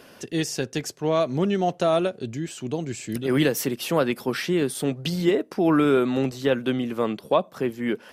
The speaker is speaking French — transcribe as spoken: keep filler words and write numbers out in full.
Et cet exploit monumental du Soudan du Sud. Et oui, la sélection a décroché son billet pour le mondial deux mille vingt-trois, prévu